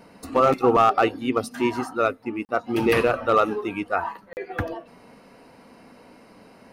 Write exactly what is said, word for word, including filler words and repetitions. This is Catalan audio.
Es poden trobar allí vestigis de l'activitat minera de l'antiguitat.